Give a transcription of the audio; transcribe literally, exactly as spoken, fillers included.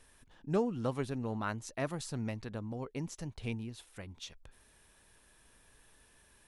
No lovers in romance ever cemented a more instantaneous friendship.